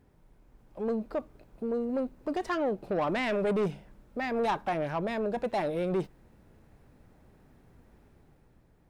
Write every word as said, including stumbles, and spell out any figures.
มึงก็มึงมึงมึงก็ช่างหัวแม่มึงไปดิแม่มึงอยากแต่งกับเขาแม่มึงก็ไปแต่งเองดิ